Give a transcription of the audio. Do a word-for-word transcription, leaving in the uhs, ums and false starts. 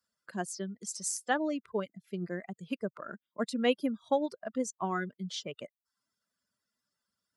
custom is to steadily point a finger at the hiccuper or to make him hold up his arm and shake it.